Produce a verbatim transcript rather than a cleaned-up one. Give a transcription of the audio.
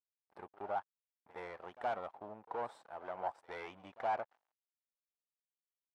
estructura de Ricardo Juncos, hablamos de indicar